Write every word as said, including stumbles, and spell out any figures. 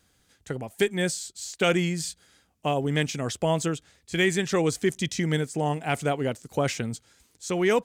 Talk about fitness, studies. Uh, we mentioned our sponsors. Today's intro was fifty-two minutes long. After that, we got to the questions. So we open